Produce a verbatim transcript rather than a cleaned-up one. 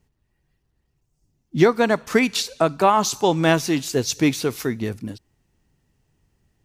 You're going to preach a gospel message that speaks of forgiveness.